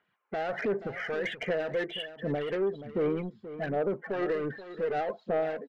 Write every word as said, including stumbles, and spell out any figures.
Baskets of fresh cabbage, tomatoes, beans, and other produce sit outside